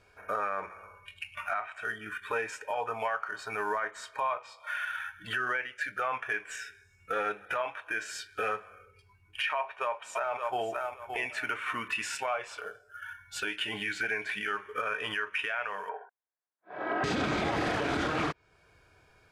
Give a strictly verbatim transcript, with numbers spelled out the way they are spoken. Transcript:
Um, after you've placed all the markers in the right spots, you're ready to dump it. Uh, dump this uh, chopped up sample into the Fruity Slicer, so you can use it into your uh, in your piano roll.